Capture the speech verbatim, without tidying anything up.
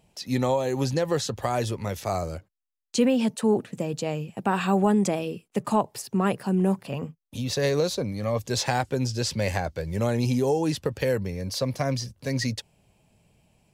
You know, it was never a surprise with my father. Jimmy had talked with A J about how one day the cops might come knocking. You say, listen, you know, if this happens, this may happen. You know what I mean? He always prepared me, and sometimes things he... T-